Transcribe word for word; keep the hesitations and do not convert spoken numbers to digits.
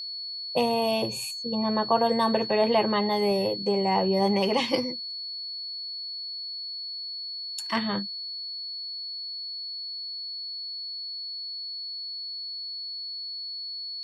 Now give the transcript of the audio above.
Eh, sí, no me acuerdo el nombre, pero es la hermana de, de la viuda negra. Ajá.